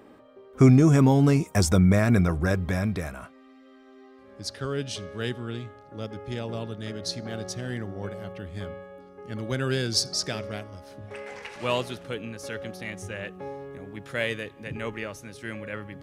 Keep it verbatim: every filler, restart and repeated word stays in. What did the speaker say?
who knew him only as the man in the red bandana. His courage and bravery led the P L L to name its humanitarian award after him. And the winner is Scott Ratliff. Wells was put in the circumstance that, you know, we pray that, that nobody else in this room would ever be